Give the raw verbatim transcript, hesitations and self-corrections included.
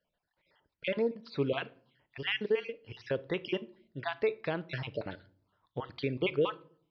Peninsular land ᱨᱮ ᱦᱤᱥᱟᱹᱵ ᱛᱮᱠᱤᱱ ᱜᱟᱛᱮᱜ ᱠᱟᱱ ᱛᱟᱦᱮᱸ ᱠᱟᱱᱟ᱾ ᱩᱱᱠᱤᱱ ᱵᱮᱜᱚᱨ